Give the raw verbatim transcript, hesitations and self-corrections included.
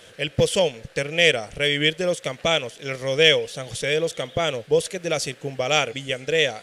El Pozón, Ternera, Revivir de los Campanos, El Rodeo, San José de los Campanos, Bosques de la Circunvalar, Villa Andrea,